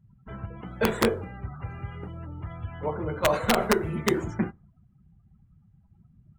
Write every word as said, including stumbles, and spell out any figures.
Welcome to Call Out Reviews.